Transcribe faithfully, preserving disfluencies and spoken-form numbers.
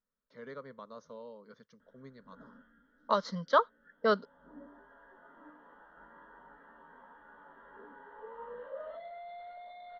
괴리감이 많아서 요새 좀 고민이 많아. 아, 진짜? 야,